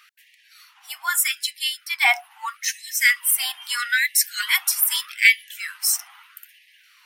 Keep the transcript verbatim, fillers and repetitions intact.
He was educated at Montrose and Saint Leonard's College, Saint Andrews.